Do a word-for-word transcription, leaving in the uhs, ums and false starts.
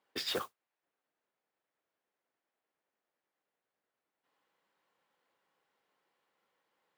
investir.